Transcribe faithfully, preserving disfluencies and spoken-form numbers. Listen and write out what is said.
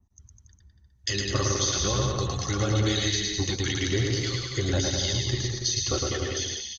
El procesador comprueba niveles de privilegio en las siguientes situaciones.